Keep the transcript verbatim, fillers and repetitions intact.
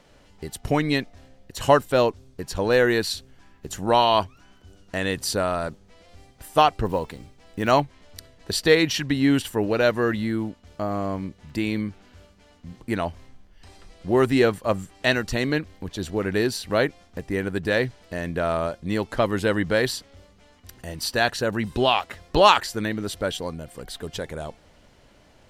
It's poignant, it's heartfelt, it's hilarious, it's raw, and it's uh, thought-provoking, you know? The stage should be used for whatever you um, deem, you know, worthy of, of entertainment, which is what it is, right, at the end of the day. And uh, Neil covers every base and stacks every block. Block's the name of the special on Netflix. Go check it out.